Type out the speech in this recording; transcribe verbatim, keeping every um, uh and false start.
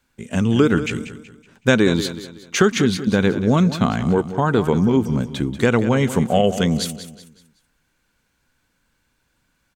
and liturgy. That is, churches that at one time were part of a movement to get away from all things